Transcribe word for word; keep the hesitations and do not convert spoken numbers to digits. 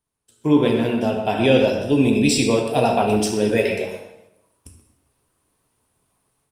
Provenen del període de domini visigot a la península Ibèrica.